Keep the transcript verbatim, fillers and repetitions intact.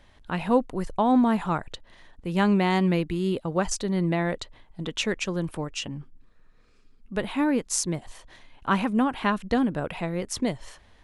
I hope with all my heart the young man may be a Weston in merit and a Churchill in fortune. But Harriet Smith, I have not half done about Harriet Smith.